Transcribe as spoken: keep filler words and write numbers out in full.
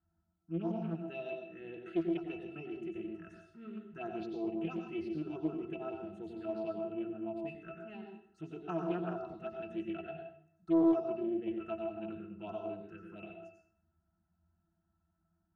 Någon hade eh, skickat ett mejl till dig, Tess, mm. där det står grattis, du har vunnit en iPhone, så som jag sa i början av avsnittet. Ja. Som du aldrig hade haft kontakt med tidigare. Då hade du vetat att användaren bara var ute för att